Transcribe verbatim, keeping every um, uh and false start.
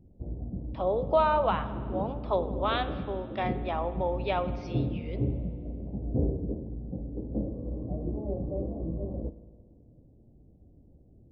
土瓜灣廣圖灣附近有無幼稚園？